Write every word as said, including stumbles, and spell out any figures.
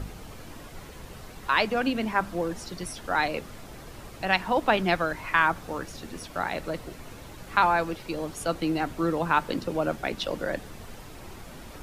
I don't even have words to describe, and I hope I never have words to describe, like, how I would feel if something that brutal happened to one of my children.